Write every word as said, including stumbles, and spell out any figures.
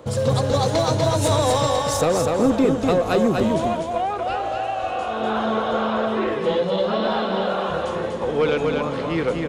Salahuddin Al-Ayyubi. أولا وأخيرا